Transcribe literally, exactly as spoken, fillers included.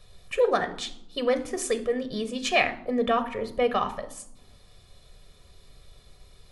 After lunch, he went to sleep in the easy chair in the doctor's big office.